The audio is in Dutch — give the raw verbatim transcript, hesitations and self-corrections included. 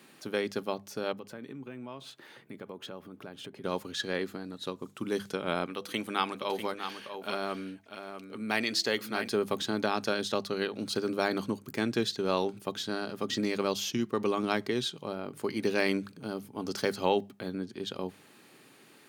te weten wat, uh, wat zijn inbreng was. En ik heb ook zelf een klein stukje erover geschreven en dat zal ik ook toelichten. Uh, dat ging voornamelijk over, ging voornamelijk over um, um, mijn insteek vanuit de vaccinadata is dat er ontzettend weinig nog bekend is, terwijl vac- vaccineren wel super belangrijk is uh, voor iedereen, uh, want het geeft hoop en het is ook